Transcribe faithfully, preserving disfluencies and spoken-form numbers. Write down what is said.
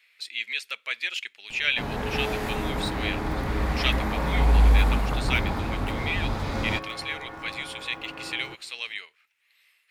И вместо поддержки получали вот ужатый помой в свой ужатый помой благодаря тому, что сами думать не умеют и ретранслируют позицию всяких Киселевых, Соловьев.